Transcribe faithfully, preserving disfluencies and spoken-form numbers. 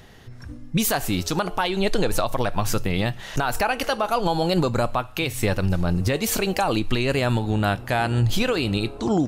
Bisa sih, cuman payungnya itu nggak bisa overlap maksudnya ya. Nah, sekarang kita bakal ngomongin beberapa case ya teman-teman. Jadi seringkali player yang menggunakan hero ini itu lupa